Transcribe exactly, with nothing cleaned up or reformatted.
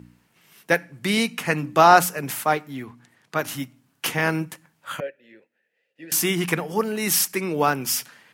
That bee can buzz and fight you, but he can't hurt you. You see, he can only sting once.